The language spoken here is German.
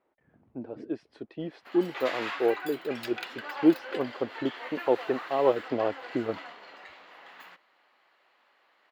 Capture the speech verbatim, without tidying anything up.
Das ist zutiefst unverantwortlich und wird zu Zwist und Konflikten auf dem Arbeitsmarkt führen.